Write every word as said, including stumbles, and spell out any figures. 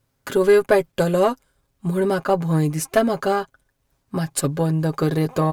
Microwave पेट्टलो म्हूण म्हाका भंय दिसता म्हाका. मात्सो बंद कर रे तो.